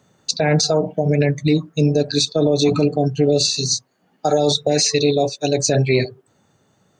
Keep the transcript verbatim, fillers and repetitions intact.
stands out prominently in the Christological controversies aroused by Cyril of Alexandria.